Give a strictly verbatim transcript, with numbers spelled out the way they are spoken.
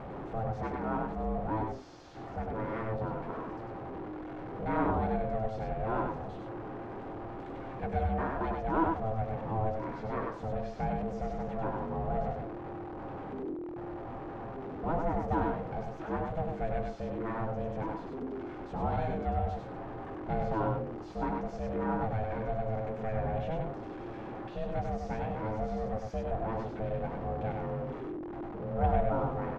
Keep us the same as this is the city that was created at Morgana. Really well, right?